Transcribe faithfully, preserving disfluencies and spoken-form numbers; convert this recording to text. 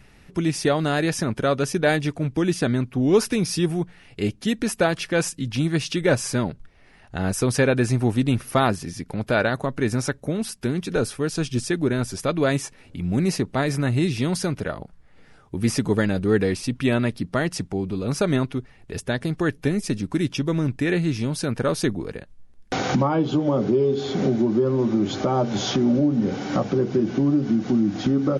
Policial na área central da cidade com policiamento ostensivo, equipes táticas e de investigação. A ação será desenvolvida em fases e contará com a presença constante das forças de segurança estaduais e municipais na região central. O vice-governador Darcy Piana, que participou do lançamento, destaca a importância de Curitiba manter a região central segura. Mais uma vez, o governo do estado se une à Prefeitura de Curitiba